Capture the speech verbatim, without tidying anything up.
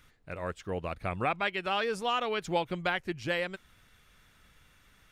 at art scroll dot com. Rabbi Gedalia Zlotowitz, welcome back to J M.